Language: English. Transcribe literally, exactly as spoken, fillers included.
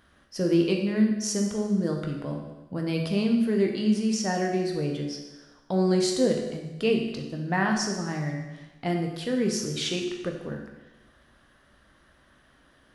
So the ignorant, simple mill people, when they came for their easy Saturday's wages, only stood and gaped at the mass of iron and the curiously shaped brickwork.